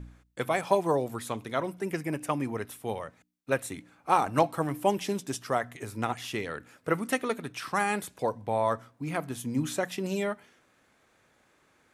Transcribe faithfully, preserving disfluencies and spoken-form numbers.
If I hover over something, I don't think it's going to tell me what it's for. Let's see. Ah, no current functions. This track is not shared. But if we take a look at the transport bar, we have this new section here.